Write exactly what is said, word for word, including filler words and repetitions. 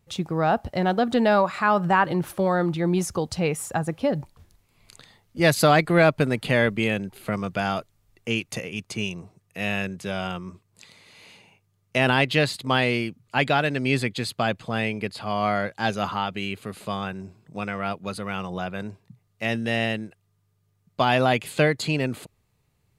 you grew up, and I'd love to know how that informed your musical tastes as a kid. Yeah, so I grew up in the Caribbean from about eight to eighteen, and um, and I just my I got into music just by playing guitar as a hobby for fun when I was around eleven, and then by like thirteen and